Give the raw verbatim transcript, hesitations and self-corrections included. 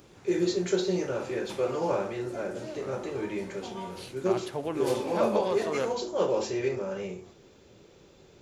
If it's interesting enough, yes, but no, I mean, I nothing, nothing really interests me because it was all about, yeah, it was all about saving money.